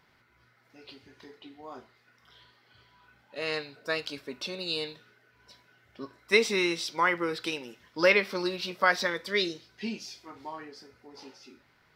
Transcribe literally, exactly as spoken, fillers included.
Thank you for fifty-one. And thank you for tuning in. This is Mario Bros. Gaming. Later for Luigi five seven three. Peace from Mario seven four six two.